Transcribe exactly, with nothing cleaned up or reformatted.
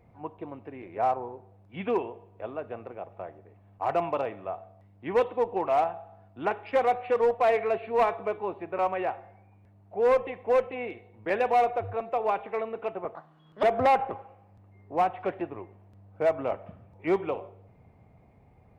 ಮುಖ್ಯಮಂತ್ರಿ ಯಾರು, ಇದು ಎಲ್ಲ ಜನರಿಗೆ ಅರ್ಥ ಆಗಿದೆ. ಆಡಂಬರ ಇಲ್ಲ. ಇವತ್ತಿಗೂ ಕೂಡ ಲಕ್ಷ ಲಕ್ಷ ರೂಪಾಯಿಗಳ ಶೂ ಹಾಕಬೇಕು ಸಿದ್ದರಾಮಯ್ಯ, ಕೋಟಿ ಕೋಟಿ ಬೆಲೆ ಬಾಳತಕ್ಕಂಥ ವಾಚ್ಗಳನ್ನು ಕಟ್ಟಬೇಕು. ವೆಬ್ಲಾಟ್ ವಾಚ್ ಕಟ್ಟಿದ್ರು, ವೆಬ್ಲಾಟ್ ಯುಬ್ಲೋ